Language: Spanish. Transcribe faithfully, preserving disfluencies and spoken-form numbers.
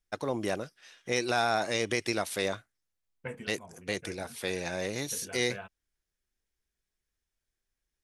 la colombiana, eh, la eh, Betty la Fea. Betty, la- Be- no, Betty Betty la la Fea. Fea Betty es, la eh, Fea.